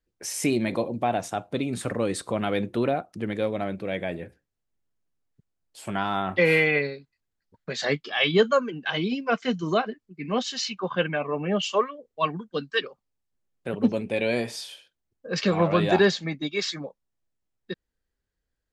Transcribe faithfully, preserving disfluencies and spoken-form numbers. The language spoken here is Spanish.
Si me comparas a Prince Royce con Aventura, yo me quedo con Aventura de Calle. Es una... Eh, pues ahí, ahí, yo también, ahí me hace dudar, ¿eh? Porque no sé si cogerme a Romeo solo o al grupo entero. El grupo entero es Es que el una grupo entero barbaridad. es mitiquísimo.